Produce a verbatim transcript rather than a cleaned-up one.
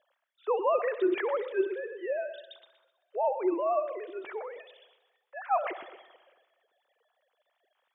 So long as the choice is in yes, what we love is a choice.